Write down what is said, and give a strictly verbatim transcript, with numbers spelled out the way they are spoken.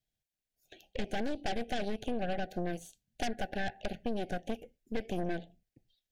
Eta ni pareta haiekin goloratu naiz, tantaka erpinetatik beti umel.